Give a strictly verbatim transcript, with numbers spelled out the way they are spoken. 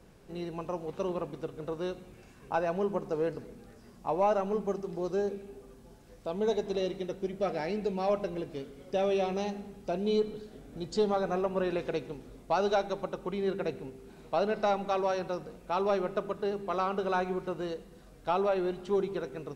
நீதிமன்றம் உத்தரவு பிறப்பித்திருக்கின்றது. அதை அமுல்படுத்த வேண்டும். அவ்வாறு அமுல்படுத்தும் போது தமிழகத்திலே இருக்கின்ற குறிப்பாக ஐந்து மாவட்டங்களுக்கு தேவையான தண்ணீர் நிச்சயமாக நல்ல முறையில் கிடைக்கும். பாதுகாக்கப்பட்ட குடிநீர் கிடைக்கும். பதினெட்டாம் கால்வாய் என்ற கால்வாய் வெட்டப்பட்டு பல ஆண்டுகள் ஆகிவிட்டது. கால்வாய் வெறிச்சோடி கிடக்கின்றது.